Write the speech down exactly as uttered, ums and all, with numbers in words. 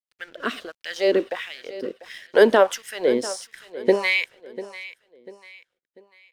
من أحلى التجارب بحياتي إنه أنت عم تشوفي ناس هن